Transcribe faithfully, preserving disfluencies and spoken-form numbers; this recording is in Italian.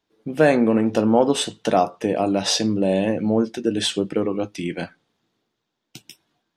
Vengono in tal modo sottratte alle assemblee molte delle sue prerogative.